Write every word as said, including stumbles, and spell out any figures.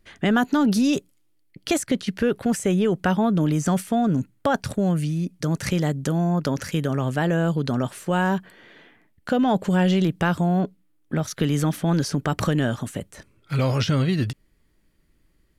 Mais maintenant, Guy, qu'est-ce que tu peux conseiller aux parents dont les enfants n'ont pas trop envie d'entrer là-dedans, d'entrer dans leurs valeurs ou dans leur foi? Comment encourager les parents lorsque les enfants ne sont pas preneurs, en fait? Alors, j'ai envie de dire